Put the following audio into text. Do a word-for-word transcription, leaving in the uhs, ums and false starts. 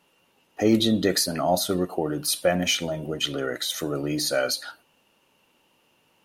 Page and Dixon also recorded Spanish-language lyrics for release as